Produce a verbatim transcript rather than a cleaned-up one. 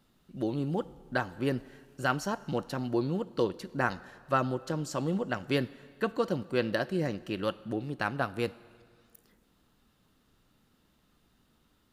bốn mươi mốt đảng viên, giám sát một trăm bốn mươi mốt tổ chức đảng và một trăm sáu mươi mốt đảng viên, cấp có thẩm quyền đã thi hành kỷ luật bốn mươi tám đảng viên.